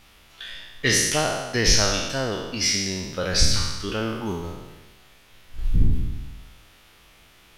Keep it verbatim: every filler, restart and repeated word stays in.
Está deshabitado y sin infraestructura alguna.